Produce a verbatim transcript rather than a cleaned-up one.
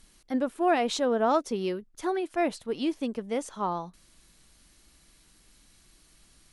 And before I show it all to you, tell me first what you think of this haul.